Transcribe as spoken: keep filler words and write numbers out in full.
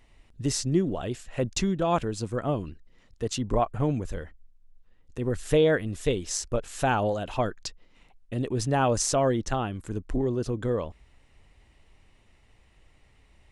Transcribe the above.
This new wife had two daughters of her own that she brought home with her. They were fair in face, but foul at heart, and it was now a sorry time for the poor little girl.